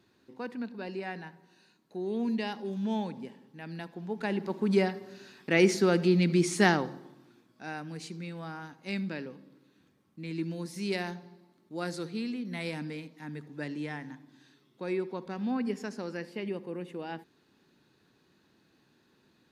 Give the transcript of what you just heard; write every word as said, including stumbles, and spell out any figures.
Kwa tumekubaliana kuunda umoja, na mnakumbuka alipokuja rais wa Guinea Bissau uh, Mheshimiwa Embalo, nilimuuzia wazo hili na yeye ame, amekubaliana. Kwa hiyo kwa pamoja sasa wazalishaji wa korosho wa Afrika